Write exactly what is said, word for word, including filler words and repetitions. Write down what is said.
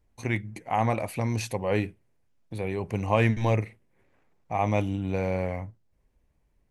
مخرج عمل افلام مش طبيعيه، زي اوبنهايمر. عمل